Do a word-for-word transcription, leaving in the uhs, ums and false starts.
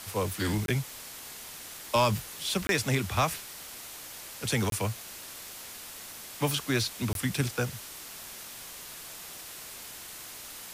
for at flyve, ikke? Og så blev jeg sådan helt paf. Jeg tænker, hvorfor? Hvorfor skulle jeg sådan på flytilstand?